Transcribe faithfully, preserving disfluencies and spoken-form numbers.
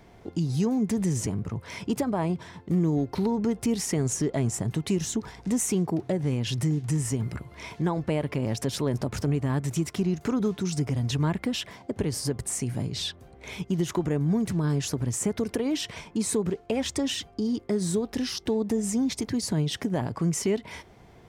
e um de dezembro. E também no Clube Tirsense em Santo Tirso, de cinco a dez de dezembro. Não perca esta excelente oportunidade de adquirir produtos de grandes marcas a preços apetecíveis. E descubra muito mais sobre a Setor três e sobre estas e as outras todas instituições que dá a conhecer